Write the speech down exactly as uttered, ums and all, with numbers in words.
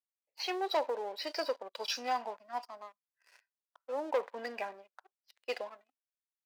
실무적으로 실질적으로 더 중요한 거긴 하잖아. 그런 걸 보는 게 아닐까 싶기도 하네.